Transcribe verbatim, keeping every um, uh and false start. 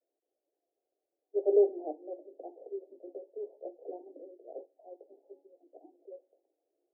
Die Virologen haben noch nicht abschließend untersucht, ob Schlangen eher die Ausbreitung verheerend beeinflusst.